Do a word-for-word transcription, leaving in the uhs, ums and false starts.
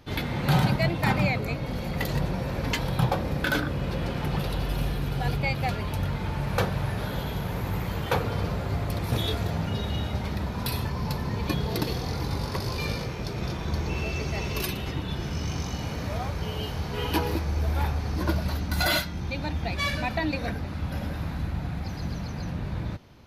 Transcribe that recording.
Chicken curry అండి, తలకాయ curry. ఇది బోటి బోటి curry. Liver fry, mutton liver fry.